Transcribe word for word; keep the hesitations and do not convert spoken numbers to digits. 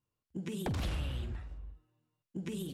The game. The